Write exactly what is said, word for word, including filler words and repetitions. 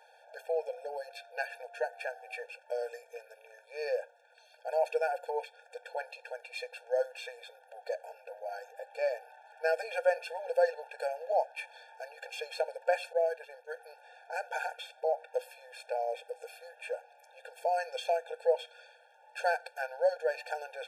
before the Lloyd's National Track Championships early in the new year. And after that, of course, the twenty twenty-six road season will get underway again. Now, these events are all available to go and watch, and you can see some of the best riders in Britain and perhaps spot a few stars of the future. You can find the cyclocross, track and road race calendars